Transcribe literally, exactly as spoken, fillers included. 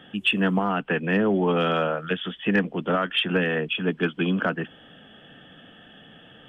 Cinema Ateneu, le susținem cu drag și le, și le găzduim ca de